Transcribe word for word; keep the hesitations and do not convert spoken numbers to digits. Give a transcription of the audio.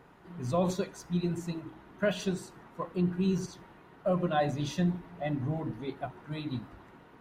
is also experiencing pressures for increased urbanization and roadway upgrading.